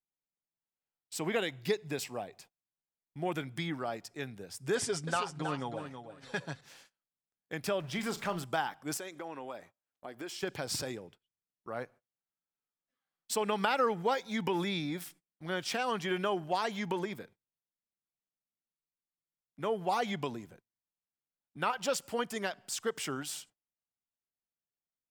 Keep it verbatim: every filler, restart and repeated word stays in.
So we got to get this right more than be right in this. This is this not is going not away. Going away. Until Jesus comes back, this ain't going away. Like this ship has sailed, right? So no matter what you believe, I'm going to challenge you to know why you believe it. Know why you believe it. Not just pointing at scriptures,